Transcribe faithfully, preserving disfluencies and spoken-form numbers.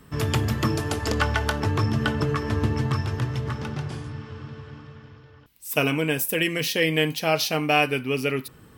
سلامونه ستړي مشئ. نن چهارشنبه د دوه زره